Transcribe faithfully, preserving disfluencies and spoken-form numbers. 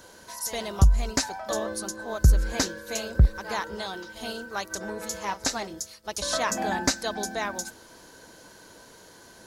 Spending my pennies for thoughts on quarts of Henny. Fame, I got none. Pain, like the movie, have plenty. Like a shotgun, double barrel.